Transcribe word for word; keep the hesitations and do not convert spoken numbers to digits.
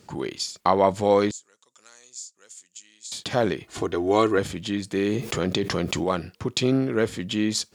Grace. Our Voice Recognize Refugees Tally for the World Refugees Day twenty twenty-one, putting refugees